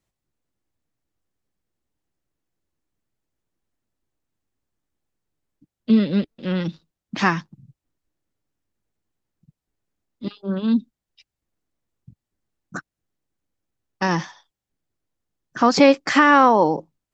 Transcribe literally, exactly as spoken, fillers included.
อืมอืมอืมค่ะอืมอ่าเขาใช้ข้าว